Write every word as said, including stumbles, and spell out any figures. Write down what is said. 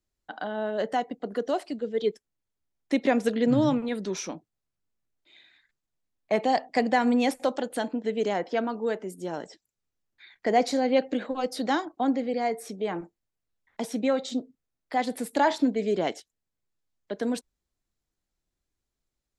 э, этапе подготовки говорит: ты прям заглянула mm-hmm. мне в душу. Это когда мне стопроцентно доверяют, я могу это сделать. Когда человек приходит сюда, он доверяет себе. А себе очень, кажется, страшно доверять, потому что